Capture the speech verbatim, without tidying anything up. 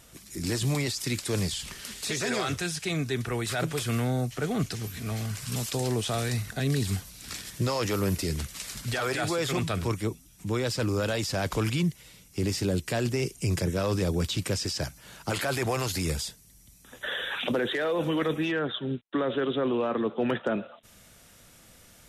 Él es muy estricto en eso. Sí, sí, pero señor. Antes que de improvisar, pues uno pregunta, porque no, no todo lo sabe ahí mismo. No, yo lo entiendo. Ya averiguo eso porque voy a saludar a Isaac Holguín. Él es el alcalde encargado de Aguachica, Cesar. Alcalde, buenos días. Apreciados, muy buenos días. Un placer saludarlo. ¿Cómo están?